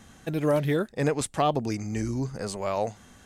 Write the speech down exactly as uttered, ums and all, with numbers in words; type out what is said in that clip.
Ended around here? And it was probably new as well.